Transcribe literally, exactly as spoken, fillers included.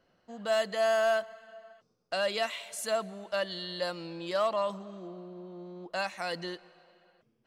بدا أيحسب أن لم يره أحد